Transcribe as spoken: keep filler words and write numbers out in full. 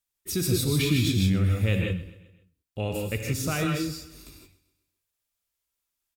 It's this association in your head of exercise